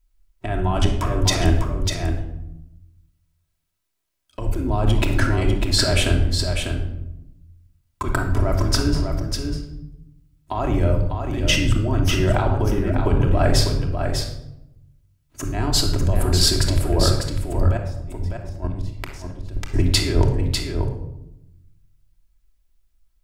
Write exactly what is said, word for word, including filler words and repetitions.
and Logic Pro ten. Open Logic and create a new session. Session. Click on Preferences. Preferences. Audio. Audio. And choose one for your output and input device. device. For now, set the buffer to sixty-four. sixty-four. For best performance, two. two.